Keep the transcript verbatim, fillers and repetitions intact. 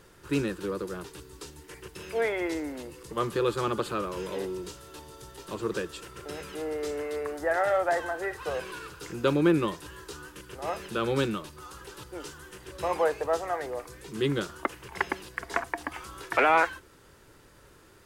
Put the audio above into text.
Clarinet li va tocar. Ui! Ho vam fer la setmana passada, el, el, el sorteig. I, I ja no no dais más discos? De moment no. ¿No? De moment no. Bueno, pues te paso un amigo. Vinga. Hola.